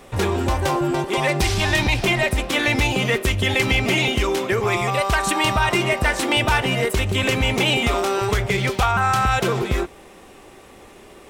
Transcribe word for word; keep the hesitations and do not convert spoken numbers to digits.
He dey tickling me, he dey tickling me, he dey tickling me, me yo. The way you dey touch me body, dey touch me body, dey tickling me, me yo. Wake you bad, oh you.